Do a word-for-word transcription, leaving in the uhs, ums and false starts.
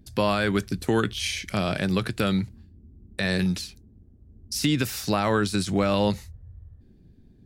by with the torch uh, and look at them and see the flowers as well.